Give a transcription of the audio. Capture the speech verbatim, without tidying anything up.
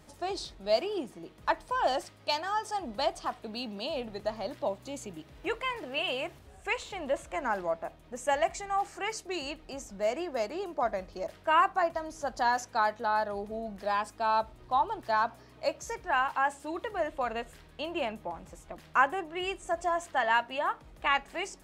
fish very easily. At first, canals and beds have to be made with the help of J C B. You can rear fish in this canal water. The selection of fish feed is very very important here. Carp items such as katla, rohu, grass carp, common carp, et cetera are suitable for this Indian pond system. Other breeds such as tilapia, catfish